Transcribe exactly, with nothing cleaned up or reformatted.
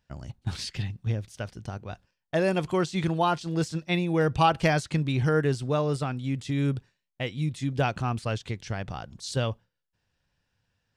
Apparently. No, just kidding. We have stuff to talk about. And then, of course, you can watch and listen anywhere podcasts can be heard, as well as on YouTube at youtube dot com slash kick tripod. So